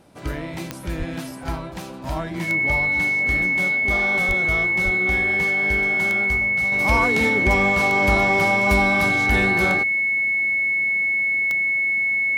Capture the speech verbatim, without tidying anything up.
Praise this out. Are you washed in the blood of the Lamb? Are you washed?